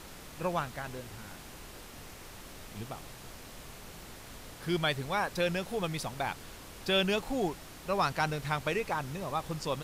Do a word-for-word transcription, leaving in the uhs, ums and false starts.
ระหว่างการเดินทางหรือเปล่าคือหมายถึงว่าเจอเนื้อคู่มันมีสองแบบเจอเนื้อคู่ระหว่างการเดินทางไปด้วยกันนึกออกว่าคนโสด